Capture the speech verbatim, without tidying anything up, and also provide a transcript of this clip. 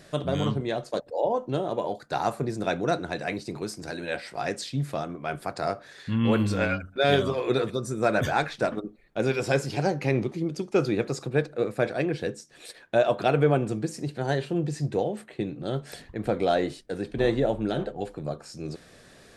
Mal drei Monate Ja. im Jahr zwar dort, ne, aber auch da von diesen drei Monaten halt eigentlich den größten Teil in der Schweiz Skifahren mit meinem Vater und äh, Mhm. ne, so, Ja. oder sonst in seiner Werkstatt. Und, also das heißt, ich hatte keinen wirklichen Bezug dazu. Ich habe das komplett äh, falsch eingeschätzt. Äh, auch gerade wenn man so ein bisschen, ich bin halt schon ein bisschen Dorfkind, ne, im Vergleich. Also ich bin ja hier auf dem Land aufgewachsen. So.